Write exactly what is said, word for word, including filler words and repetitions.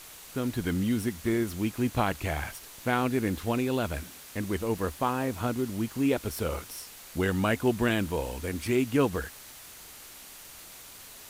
Welcome to the Music Biz Weekly Podcast, founded in twenty eleven and with over five hundred weekly episodes, where Michael Brandvold and Jay Gilbert